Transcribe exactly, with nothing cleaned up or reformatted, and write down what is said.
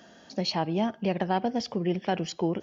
De Xàbia li agradava descobrir el clarobscur